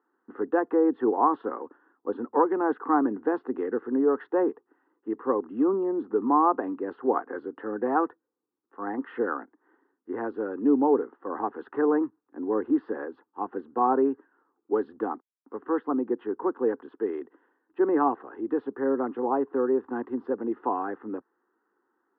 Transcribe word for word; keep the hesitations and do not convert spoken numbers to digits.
For decades, who also was an organized crime investigator for New York State. He probed unions, the mob, and guess what? As it turned out, Frank Sheeran. He has a new motive for Hoffa's killing, and where he says Hoffa's body was dumped. But first, let me get you quickly up to speed. Jimmy Hoffa, he disappeared on July thirtieth, nineteen seventy-five from the